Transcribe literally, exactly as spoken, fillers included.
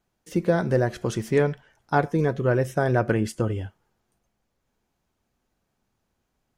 De la exposición "Arte y naturaleza en la prehistoria".